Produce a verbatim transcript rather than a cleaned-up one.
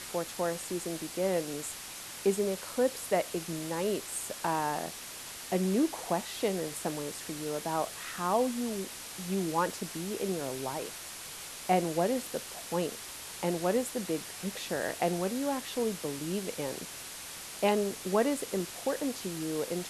before Taurus season begins is an eclipse that ignites uh, a new question in some ways for you about how you you want to be in your life, and what is the point, and what is the big picture, and what do you actually believe in, and what is important to you in